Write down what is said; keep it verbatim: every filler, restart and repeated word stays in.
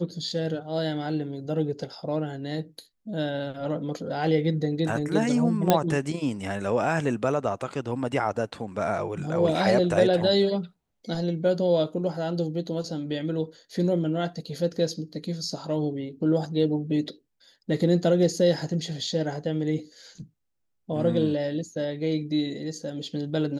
صوت في الشارع، اه يا معلم، درجة الحرارة هناك آه مر- عالية جدا جدا جدا. هم هتلاقيهم هناك معتادين يعني، لو اهل البلد اعتقد هم دي عاداتهم بقى، او ال- او هو الحياة أهل البلد، بتاعتهم. أيوة. أهل البلد هو كل واحد عنده في بيته مثلا بيعملوا في نوع من أنواع التكييفات كده اسمه التكييف الصحراوي، بي- كل واحد جايبه في بيته. لكن أنت راجل سايح هتمشي في الشارع هتعمل إيه؟ هو امم راجل لسه جاي جديد، لسه مش من البلد